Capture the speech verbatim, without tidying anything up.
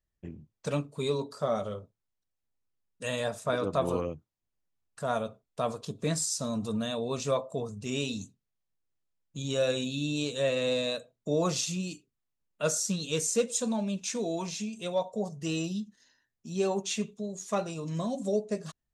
Tranquilo, cara. É, Rafael, Coisa tava, boa. cara, tava aqui pensando, né? Hoje eu acordei e aí, é, hoje, assim, excepcionalmente hoje, eu acordei e eu, tipo, falei, eu não vou pegar.